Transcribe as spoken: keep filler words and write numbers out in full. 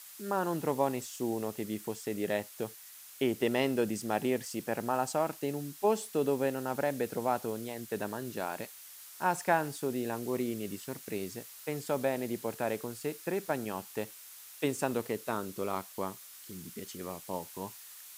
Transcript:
ma non trovò nessuno che vi fosse diretto, e temendo di smarrirsi per mala sorte in un posto dove non avrebbe trovato niente da mangiare, a scanso di languorini e di sorprese, pensò bene di portare con sé tre pagnotte, pensando che tanto l'acqua, che gli piaceva poco,